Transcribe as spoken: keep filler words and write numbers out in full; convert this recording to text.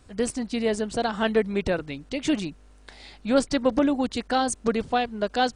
distance ची हम sir hundred metre दिन ठीक छो जी यो स्टेप बलू चि कास फोर्टी फाइव द कास